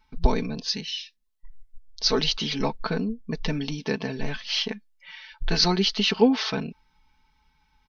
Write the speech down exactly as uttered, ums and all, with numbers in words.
bäumen sich. Soll ich dich locken mit dem Liede der Lerche, oder soll ich dich rufen?